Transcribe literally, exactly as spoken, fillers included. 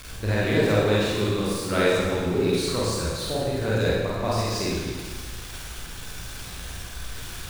The Henrietta, when she could not rise upon the waves, crossed them, swamping her deck but passing safely.